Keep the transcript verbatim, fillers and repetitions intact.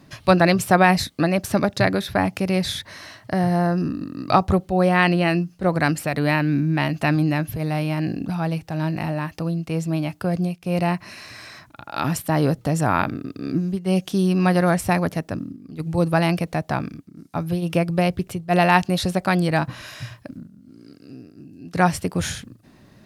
pont a népszabás, a népszabadságos felkérés ö, apropóján ilyen programszerűen mentem mindenféle ilyen hajléktalan ellátó intézmények környékére. Aztán jött ez a vidéki Magyarország, vagy hát a, mondjuk Bódvalenke, tehát a, a végekbe egy picit belelátni, és ezek annyira drasztikus